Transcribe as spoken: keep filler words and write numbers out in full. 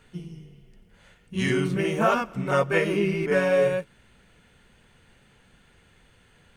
Use me up now, baby.